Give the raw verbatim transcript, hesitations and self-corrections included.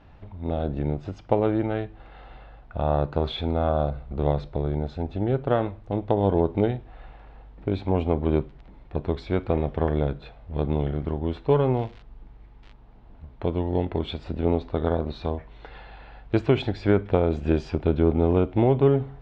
на одиннадцать с половиной, а толщина два с половиной сантиметра. Он поворотный, то есть можно будет поток света направлять в одну или в другую сторону. Под углом получается девяносто градусов. Источник света здесь светодиодный эл и ди модуль.